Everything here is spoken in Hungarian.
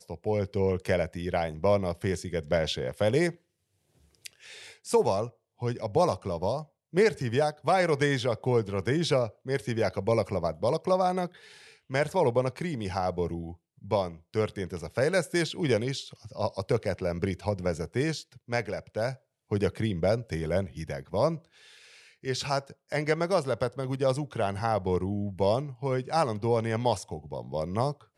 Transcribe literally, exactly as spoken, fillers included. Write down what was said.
Szevasztopoltól keleti irányban a félsziget belseje felé. Szóval, hogy a balaklava, miért hívják Vajrodézsa, Koldrodézsa, miért hívják a balaklavát balaklavának? Mert valóban a krími háborúban történt ez a fejlesztés, ugyanis a, a töketlen brit hadvezetést meglepte, hogy a Krímben télen hideg van, és hát engem meg az lepett meg ugye az ukrán háborúban, hogy állandóan ilyen maszkokban vannak,